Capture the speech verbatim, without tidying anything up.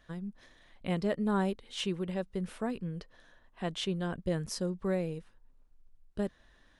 and at night she would have been frightened had she not been so brave. But